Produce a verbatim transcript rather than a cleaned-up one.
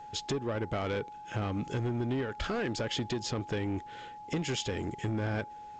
did write about it, um, and then the New York Times actually did something interesting in that